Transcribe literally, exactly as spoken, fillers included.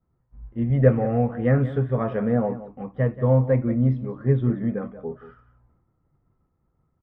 Évidemment, rien ne se fera jamais en, en cas d'antagonisme résolu d'un proche.